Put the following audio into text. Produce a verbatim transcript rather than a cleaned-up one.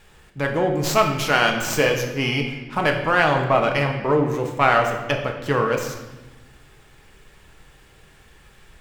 The golden sunshine, says he, honey browned by the ambrosial fires of Epicurus.